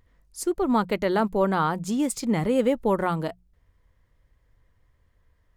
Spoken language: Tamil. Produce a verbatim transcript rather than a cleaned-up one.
சூப்பர் மார்க்கெட் எல்லாம் போனா ஜிஎஸ்டி நிறையவே போடுறாங்க.